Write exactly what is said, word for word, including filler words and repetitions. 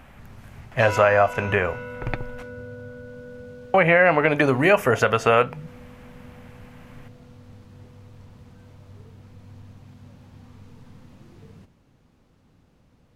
as I often do. We're here and we're going to do the real first episode.